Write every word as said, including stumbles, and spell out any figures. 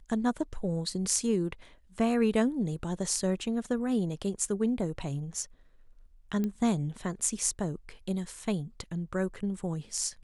Another pause ensued, varied only by the surging of the rain against the window-panes. And then Fancy spoke in a faint and broken voice.